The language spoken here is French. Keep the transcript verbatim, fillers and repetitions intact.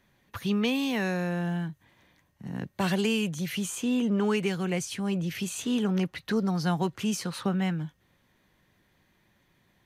Primer, euh, euh, parler est difficile, nouer des relations est difficile, on est plutôt dans un repli sur soi-même.